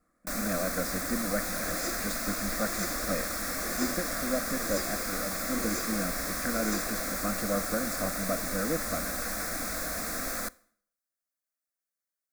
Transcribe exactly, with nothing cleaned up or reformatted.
email address I didn't recognize, just with instructions to play it. It was a bit corrupted, but after a little bit of cleanup, it turned out it was just a bunch of our friends talking about the Blair Witch Project.